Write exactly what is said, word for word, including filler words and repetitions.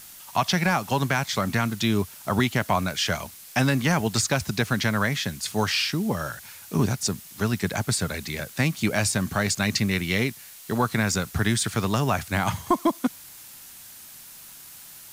I'll check it out. Golden Bachelor. I'm down to do a recap on that show. And then, yeah, we'll discuss the different generations for sure. Ooh, that's a really good episode idea. Thank you, S M Price nineteen eighty-eight. You're working as a producer for The Low Life now.